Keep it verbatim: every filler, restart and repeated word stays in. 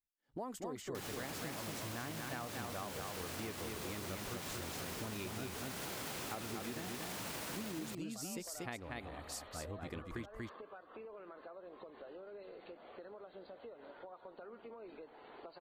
Long story short, the Grant spent almost nine thousand dollars for a vehicle that we ended up purchasing in twenty eighteen. How did we do that? We used these six haggling acts. I hope you can appreciate.